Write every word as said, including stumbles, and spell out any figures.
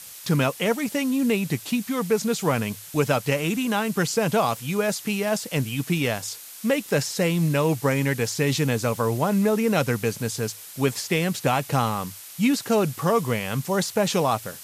to mail everything you need to keep your business running with up to eighty-nine percent off U S P S and U P S. Make the same no-brainer decision as over one million other businesses with Stamps dot com. Use code PROGRAM for a special offer.